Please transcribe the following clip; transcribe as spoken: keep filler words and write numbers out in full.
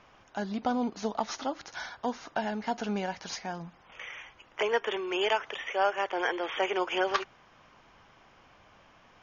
uh, Libanon zo afstraft? Of um, gaat er meer achter schuil? Ik denk dat er meer achter schuil gaat en, en dat zeggen ook heel veel